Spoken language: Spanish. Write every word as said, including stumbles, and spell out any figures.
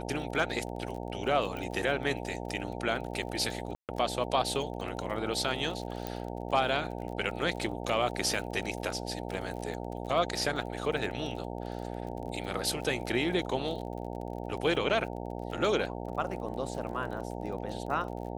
tiene un plan estructurado, literalmente. Tiene un plan que empieza a ejecutar paso a paso con el correr de los años, para, pero no es que buscaba que sean tenistas simplemente, buscaba que sean las mejores del mundo. Y me resulta increíble cómo lo puede lograr, lo logra. Aparte con dos hermanas, digo, pensá